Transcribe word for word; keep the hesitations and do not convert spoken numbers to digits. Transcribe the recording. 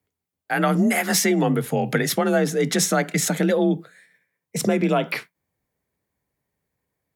And I've never seen one before, but it's one of those, it just like, it's like a little, it's maybe like